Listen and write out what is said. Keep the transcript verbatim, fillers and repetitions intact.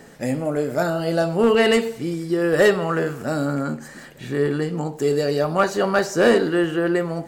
Aimons le vin et l'amour et les filles, aimons le vin. Je l'ai monté derrière moi sur ma selle, je l'ai monté.